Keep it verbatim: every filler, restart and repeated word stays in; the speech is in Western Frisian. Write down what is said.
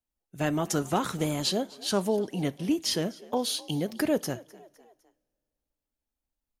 Wy moatte wach wêze, sawol yn it lytse as yn it grutte.